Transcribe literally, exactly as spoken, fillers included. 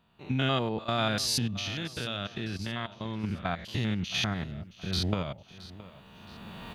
No, uh, Syngenta is now owned by Kin China as well.